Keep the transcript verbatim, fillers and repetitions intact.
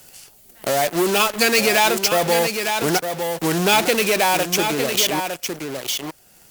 All right, we're not going to get out of trouble. We're not going to get out of tribulation.